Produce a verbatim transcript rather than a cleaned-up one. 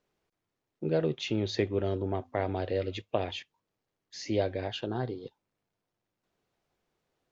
Um garotinho segurando uma pá amarela de plástico se agacha na areia.